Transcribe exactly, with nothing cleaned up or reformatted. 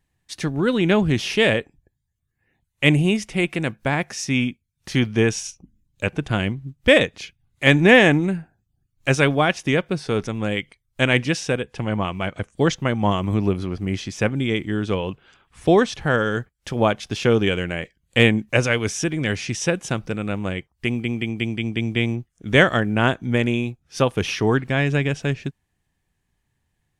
to really know his shit. And he's taken a backseat to this, at the time, bitch. And then, as I watched the episodes, I'm like, and I just said it to my mom. I, I forced my mom, who lives with me, she's seventy-eight years old, forced her to watch the show the other night. And as I was sitting there, she said something, and I'm like, ding, ding, ding, ding, ding, ding, ding. There are not many self-assured guys, I guess I should